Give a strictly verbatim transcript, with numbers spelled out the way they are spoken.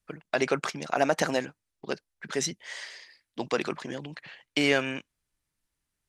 à l'école primaire, à la maternelle, pour être plus précis. Donc pas l'école primaire donc. Et, euh,